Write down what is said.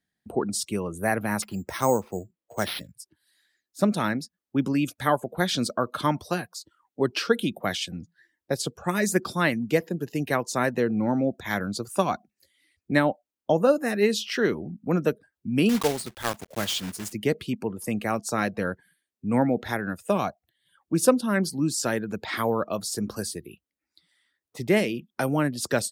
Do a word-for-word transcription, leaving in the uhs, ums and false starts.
important skill is that of asking powerful questions. Sometimes we believe powerful questions are complex or tricky questions that surprise the client and get them to think outside their normal patterns of thought. Now, although that is true, one of the main goals of powerful questions is to get people to think outside their normal pattern of thought. We sometimes lose sight of the power of simplicity. Today, I want to discuss